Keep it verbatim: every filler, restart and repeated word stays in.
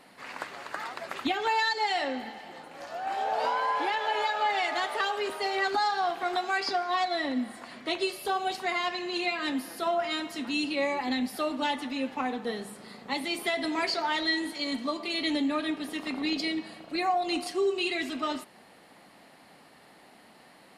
Yahweh Aleph! Yahweh, Yahweh! That's how we say hello from the Marshall Islands. Thank you so much for having me here. I'm so amped to be here, and I'm so glad to be a part of this. As they said, the Marshall Islands is located in the Northern Pacific region. We are only two meters above